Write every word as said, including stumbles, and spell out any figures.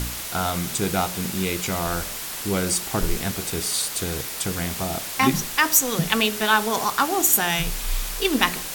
um, to adopt an E H R was part of the impetus to, to ramp up. Absolutely. I mean, but I will I will say, even back